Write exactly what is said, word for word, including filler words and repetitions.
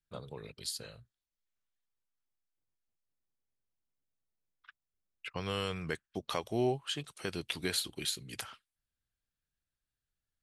나는 걸로 알고 있어요. 저는 맥북하고 싱크패드 두 개 쓰고 있습니다.